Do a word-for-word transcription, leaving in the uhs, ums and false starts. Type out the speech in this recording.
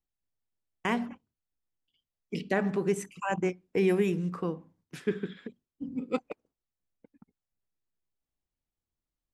Eh? Il tempo che scade e io vinco.